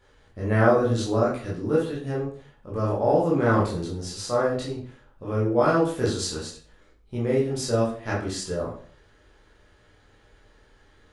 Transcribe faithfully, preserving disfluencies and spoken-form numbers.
And now that his luck had lifted him above all the mountains in the society of a wild physicist, he made himself happy still.